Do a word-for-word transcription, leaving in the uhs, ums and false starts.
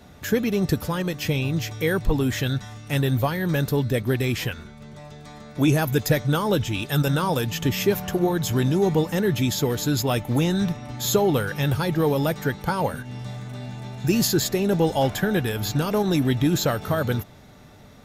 contributing to climate change, air pollution, and environmental degradation. We have the technology and the knowledge to shift towards renewable energy sources like wind, solar, and hydroelectric power. These sustainable alternatives not only reduce our carbon